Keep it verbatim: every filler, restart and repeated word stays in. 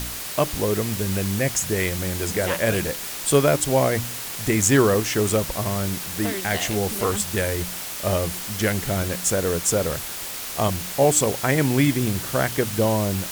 upload them, then the next day Amanda's got to exactly. edit it. So that's why day zero shows up on the Thursday, actual first yeah. day of Gen Con, et cetera, et cetera. Um, also, I am leaving Crack of Dawn